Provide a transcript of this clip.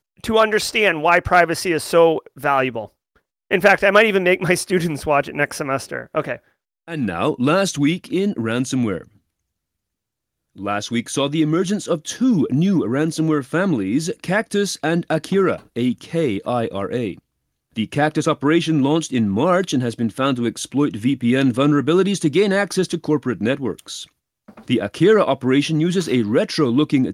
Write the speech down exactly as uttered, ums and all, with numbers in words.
to understand why privacy is so valuable. In fact, I might even make my students watch it next semester. Okay. And now, last week in ransomware. Last week saw the emergence of two new ransomware families, Cactus and Akira, A K I R A. The Cactus operation launched in March and has been found to exploit V P N vulnerabilities to gain access to corporate networks. The Akira operation uses a retro-looking